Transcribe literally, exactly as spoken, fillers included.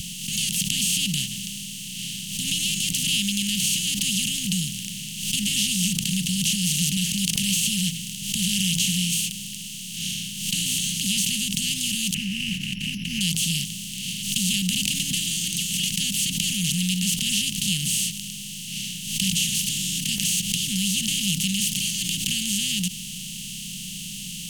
Нет, спасибо. У меня нет времени на всю эту ерунду. И даже юбку не получилось взмахнуть красиво, поворачиваясь. А вам, если вы планируете вырастить платье, я бы рекомендовала не увлекаться пирожными госпожи Кинс. Почувствовала, как спину ядовитыми стрелами пронзают.